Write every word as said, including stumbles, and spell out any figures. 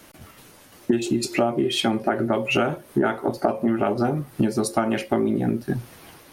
Jeśli sprawisz się tak dobrze, jak ostatnim razem, nie zostaniesz pominięty.